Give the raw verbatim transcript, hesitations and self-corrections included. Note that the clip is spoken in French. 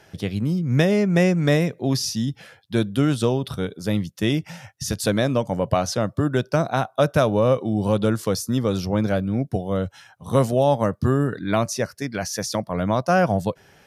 Carini, mais, mais, mais aussi de deux autres invités. Cette semaine, donc, on va passer un peu de temps à Ottawa où Rodolphe Osny va se joindre à nous pour euh, revoir un peu l'entièreté de la session parlementaire. On va